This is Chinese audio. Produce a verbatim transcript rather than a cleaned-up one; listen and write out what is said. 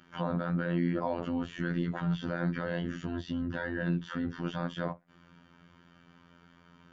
本版本于澳洲雪梨昆士兰表演艺术中心担任崔普上校。